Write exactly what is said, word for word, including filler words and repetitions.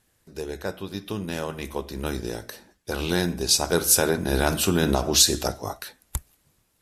Debekatu ditu neonikotinoideak, erleen desagertzearen erantzule nagusietakoak.